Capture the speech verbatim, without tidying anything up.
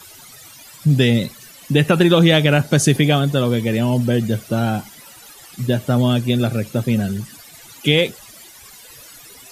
de, de esta trilogía, que era específicamente lo que queríamos ver, ya está, ya estamos aquí en la recta final. ¿Qué,